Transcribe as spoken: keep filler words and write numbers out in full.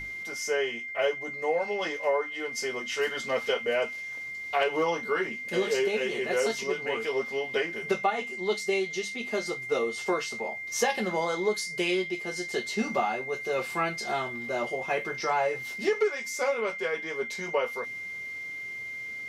to say, I would normally argue and say, like, Schrader's not that bad. I will agree. It looks it, dated. It, it That's such a good make word. It look a little dated. The bike looks dated just because of those, first of all. Second of all, it looks dated because it's a two by with the front, um, the whole hyperdrive. You've been excited about the idea of a two by front.